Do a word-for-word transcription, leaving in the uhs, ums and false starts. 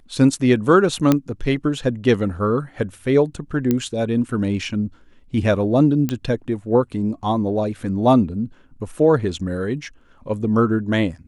Since the advertisement the papers had given her had failed to produce that information, he had a London detective working on the life in London, before his marriage, of the murdered man.